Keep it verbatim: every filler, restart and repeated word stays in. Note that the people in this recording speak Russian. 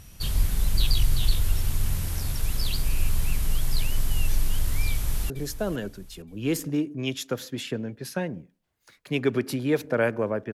Христа на эту тему. Есть ли нечто в Священном Писании? Книга Бытие, вторая глава,